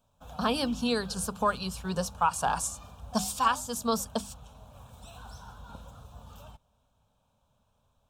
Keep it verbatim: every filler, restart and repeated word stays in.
I am here to support you through this process. The fastest, most... Eff-